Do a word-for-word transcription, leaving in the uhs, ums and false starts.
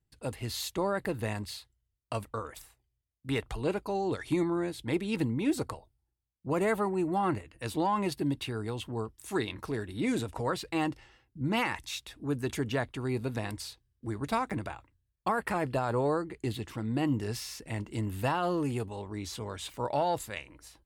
of historic events of Earth, be it political or humorous, maybe even musical. Whatever we wanted, as long as the materials were free and clear to use, of course, and matched with the trajectory of events we were talking about. archive dot org is a tremendous and invaluable resource for all things